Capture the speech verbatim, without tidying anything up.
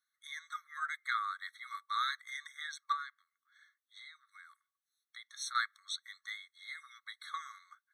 in the Word of God, if you abide in His Bible, you will be disciples indeed. You will become